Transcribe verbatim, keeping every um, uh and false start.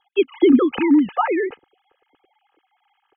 Its signal cannon fired.